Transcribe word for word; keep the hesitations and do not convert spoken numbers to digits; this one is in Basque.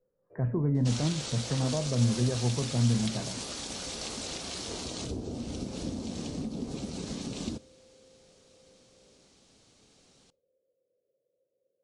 Kasu gehienetan, pertsona bat baino gehiagoko tandemetara.